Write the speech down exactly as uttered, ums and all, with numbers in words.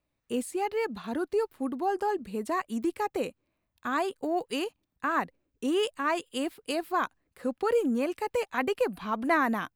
Asiad ᱨᱮ ᱵᱷᱟᱨᱚᱛᱤᱭᱚ football ᱫᱚᱞ ᱵᱷᱮᱡᱟ ᱤᱫᱤ ᱠᱟᱛᱮ ᱟᱭ ᱳ ᱮ ᱟᱨ ᱮ ᱟᱭ ᱮᱯᱷ ᱮᱯᱷ ᱟᱜ ᱠᱷᱟᱹᱯᱟᱹᱨᱤ ᱧᱮᱞ ᱠᱟᱛᱮ ᱟᱹᱰᱤᱜᱮ ᱵᱷᱟᱵᱱᱟ ᱟᱱᱟᱜ ᱾